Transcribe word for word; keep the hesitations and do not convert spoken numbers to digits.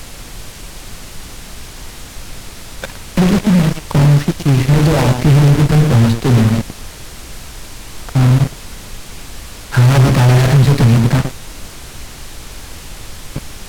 कौन सी चीज है जो आपकी जिंदगी तक पहुंचती नहीं? हाँ हाँ बताया, तुमसे तो नहीं बता।